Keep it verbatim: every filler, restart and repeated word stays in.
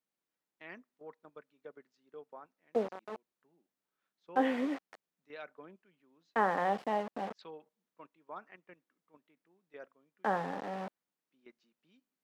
and fourth number gigabit zero one and zero two. So they are going to use uh, so twenty-one and twenty-two they are going to use uh, P H G P